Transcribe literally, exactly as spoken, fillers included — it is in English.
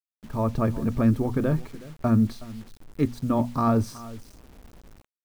card type in a Planeswalker deck, and it's not as